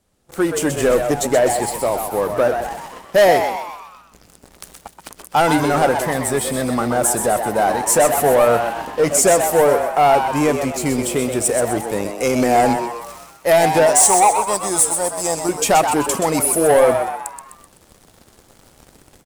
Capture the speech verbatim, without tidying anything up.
preacher joke that you guys just fell for, but hey, I don't even know how to transition into my message after that, except for, except for uh, the empty tomb changes everything. Amen. And uh, so what we're going to do is we're going to be in Luke chapter twenty-four.